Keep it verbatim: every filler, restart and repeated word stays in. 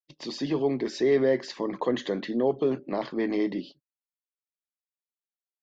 Zur Sicherung des Seewegs von Konstantinopel nach Venedig.